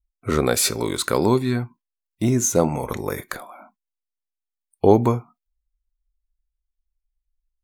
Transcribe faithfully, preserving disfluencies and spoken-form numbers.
Жена села у изголовья и замурлыкала. Оба